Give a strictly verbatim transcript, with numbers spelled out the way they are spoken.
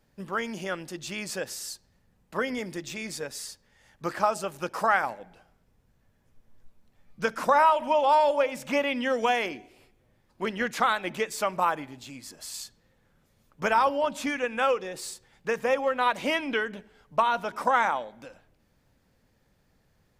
Bring him to Jesus. Bring him to Jesus because of the crowd. The crowd will always get in your way when you're trying to get somebody to Jesus. But I want you to notice that they were not hindered by the crowd.